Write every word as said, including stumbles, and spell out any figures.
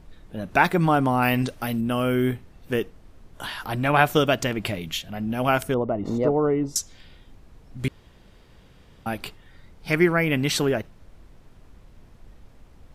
But in the back of my mind, I know that I know how I feel about David Cage, and I know how I feel about his yep. stories. Like Heavy Rain, initially, I